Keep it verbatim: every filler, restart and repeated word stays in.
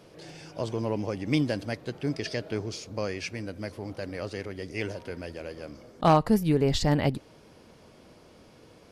Azt gondolom, hogy mindent megtettünk, és kétezer-húszban is mindent meg fogunk tenni azért, hogy egy élhető megye legyen. A közgyűlésen egy